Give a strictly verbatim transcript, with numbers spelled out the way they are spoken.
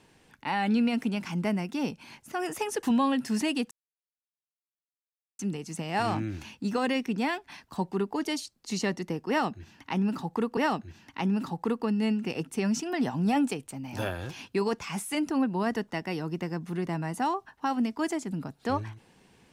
아니면 그냥 간단하게 성, 생수 구멍을 두세 개 좀 내주세요. 음. 이거를 그냥 거꾸로 꽂아 주셔도 되고요. 아니면 거꾸로 꽂고요. 아니면 거꾸로 꽂는 그 액체형 식물 영양제 있잖아요. 네. 요거 다 쓴 통을 모아뒀다가 여기다가 물을 담아서 화분에 꽂아주는 것도 음.